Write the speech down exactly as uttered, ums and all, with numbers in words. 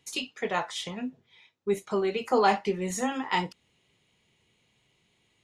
artistic production with political activism and